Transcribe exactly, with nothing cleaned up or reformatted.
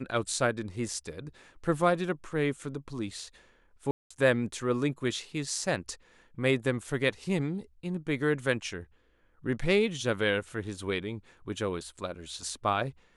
outside in his stead, provided a prey for the police, forced them to relinquish his scent, made them forget him in a bigger adventure, repaid Javert for his waiting, which always flatters a spy,